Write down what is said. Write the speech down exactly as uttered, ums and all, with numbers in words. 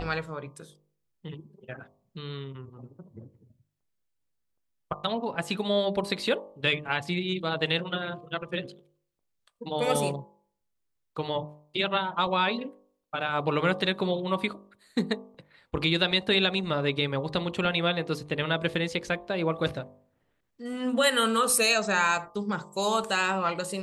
Animales favoritos. Ya. Mm, Partamos así como por sección, de- así va a tener una, una referencia, ¿Cómo así? como, como tierra, agua, aire, para por lo menos tener como uno fijo. Porque yo también estoy en la misma, de que me gustan mucho los animales, entonces tener una preferencia exacta igual cuesta. Mm, bueno, no sé, o sea, tus mascotas o algo así.